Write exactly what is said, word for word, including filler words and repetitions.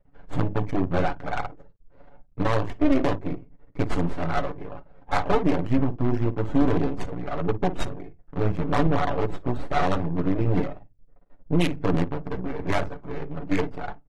som počul veľakrát. Mal štyri roky, keď som sa narodil. A odjak život túžil po súrodencovi alebo po psovi, lenže mama a ocko stále hovorili nie. Nikto nepotrebuje viac ako jedno dieťa.